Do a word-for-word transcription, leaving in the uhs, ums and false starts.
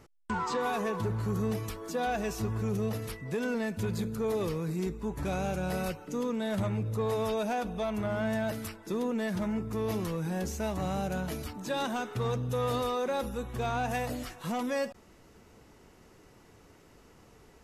चाहे दुख हो चाहे सुख हो दिल ने तुझको ही पुकारा, तूने हमको है बनाया, तूने हमको है सवारा, जहाँ को तो रब का है हमें